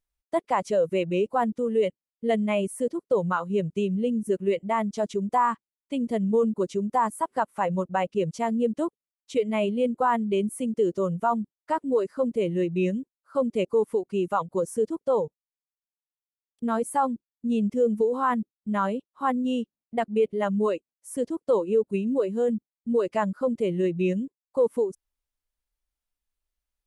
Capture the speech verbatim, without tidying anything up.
tất cả trở về bế quan tu luyện, lần này sư thúc tổ mạo hiểm tìm linh dược luyện đan cho chúng ta, tinh thần môn của chúng ta sắp gặp phải một bài kiểm tra nghiêm túc, chuyện này liên quan đến sinh tử tồn vong, các muội không thể lười biếng, không thể cô phụ kỳ vọng của sư thúc tổ. Nói xong, nhìn Thương Vũ Hoan, nói, Hoan Nhi, đặc biệt là muội, sư thúc tổ yêu quý muội hơn, muội càng không thể lười biếng, cô phụ.